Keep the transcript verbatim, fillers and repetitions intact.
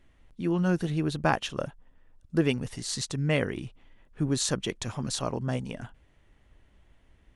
you will know that he was a bachelor, living with his sister Mary, who was subject to homicidal mania.